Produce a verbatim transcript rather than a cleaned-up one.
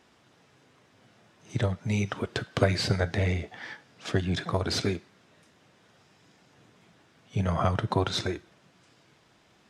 You don't need what took place in the day for you to go to sleep. You know how to go to sleep.